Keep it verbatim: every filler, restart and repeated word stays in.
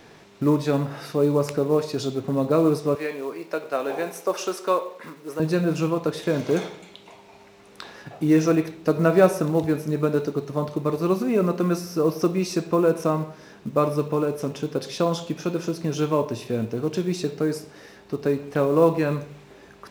ludziom w swojej łaskawości, żeby pomagały w zbawieniu i tak dalej. Więc to wszystko znajdziemy w żywotach świętych. I jeżeli, tak nawiasem mówiąc, nie będę tego wątku bardzo rozwijał, natomiast osobiście polecam, bardzo polecam czytać książki, przede wszystkim żywoty świętych. Oczywiście to jest tutaj teologiem,